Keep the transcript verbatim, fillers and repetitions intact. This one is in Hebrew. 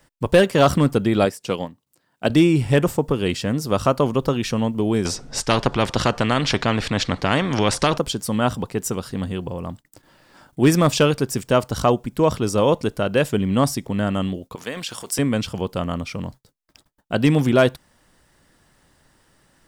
בפרק ערכנו את עדי לייסט שרון. עדי היא Head of Operations ואחת העובדות הראשונות בוויז, סטארט-אפ להבטחת ענן שקם לפני שנתיים, והוא הסטארט-אפ שצומח בקצב הכי מהיר בעולם. וויז מאפשרת לצוותי אבטחה ופיתוח לזהות, לתעדף ולמנוע סיכוני ענן מורכבים שחוצים בין שכבות הענן השונות. עדי מובילה את